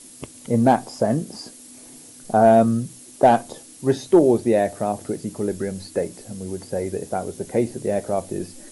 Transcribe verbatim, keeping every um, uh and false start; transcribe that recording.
in that sense, um, that restores the aircraft to its equilibrium state. And we would say that if that was the case, that the aircraft is